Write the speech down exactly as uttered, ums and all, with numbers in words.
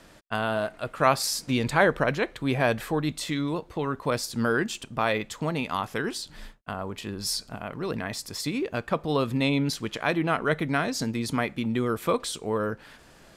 Uh, across the entire project, we had forty-two pull requests merged by twenty authors, uh, which is uh, really nice to see. A couple of names which I do not recognize, and these might be newer folks or